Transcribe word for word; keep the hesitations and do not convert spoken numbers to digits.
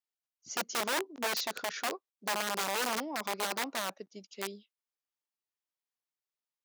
C'est-il où est le sucre chaud ? demanda Nanon en regardant par la petite grille.